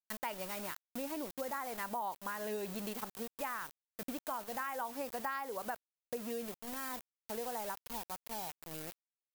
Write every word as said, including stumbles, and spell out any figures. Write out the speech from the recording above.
งานแต่งยังไงเนี่ยนี่ให้หนูช่วยได้เลยนะบอกมาเลยยินดีทำทุกอย่างเป็นพิธีกรก็ได้ร้องเพลงก็ได้หรือว่าแบบไปยืนอยู่ข้างหน้าเขาเรียกว่าอะไรรับแขกรับแขกอย่างนี้